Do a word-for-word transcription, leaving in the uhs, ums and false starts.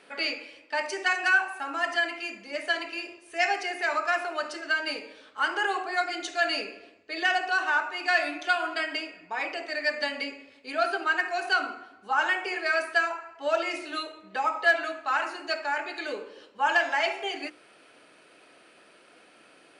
ఒకటి ఖచ్చితంగా సమాజానికి దేశానికి సేవ చేసే అవకాశం వచ్చిన దాన్ని అందరూ ఉపయోగించుకొని పిల్లలతో హ్యాపీగా ఇంట్లో ఉండండి, బయట తిరగద్దండి. ఈరోజు మన కోసం వాలంటీర్ వ్యవస్థ, పోలీసులు, డాక్టర్లు, పారిశుద్ధ కార్మికులు వాళ్ళ లైఫ్ని